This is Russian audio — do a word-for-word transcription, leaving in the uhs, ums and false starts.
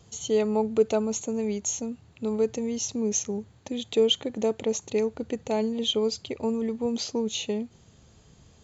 Я мог бы там остановиться, но в этом весь смысл. Ты ждешь, когда прострел капитальный, жесткий, он в любом случае.